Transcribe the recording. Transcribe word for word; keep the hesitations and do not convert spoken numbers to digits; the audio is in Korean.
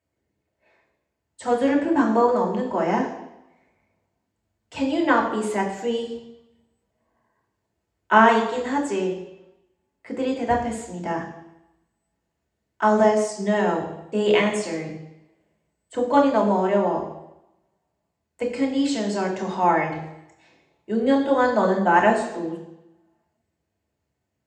저주를 풀 방법은 없는 거야? Can you not be set free? 아, 있긴 하지. 그들이 대답했습니다. Alas, no, they answered. 조건이 너무 어려워. The conditions are too hard. 육 년 동안 너는 말할 수도